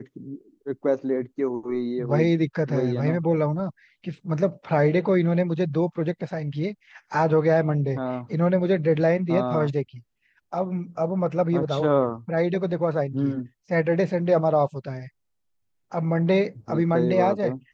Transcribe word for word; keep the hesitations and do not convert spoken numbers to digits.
Request late क्यों हुई, ये हुई, वही दिक्कत है, वही है वही ना। मैं बोल रहा हूँ ना कि मतलब फ्राइडे को इन्होंने मुझे दो प्रोजेक्ट असाइन किए, आज हो गया है मंडे, हाँ इन्होंने मुझे डेडलाइन दी है हाँ। थर्सडे की। अब अब मतलब ये बताओ, अच्छा। फ्राइडे को देखो असाइन किए, हम्म। सैटरडे संडे हमारा ऑफ होता है, अब मंडे, अभी सही मंडे आज बात है, है।